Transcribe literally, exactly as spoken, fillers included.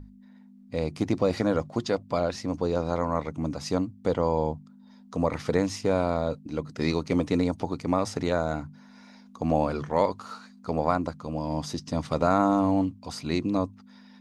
eh, qué tipo de género escuchas para ver si me podías dar una recomendación, pero como referencia, lo que te digo que me tiene ya un poco quemado sería como el rock, como bandas como System of a Down o Slipknot.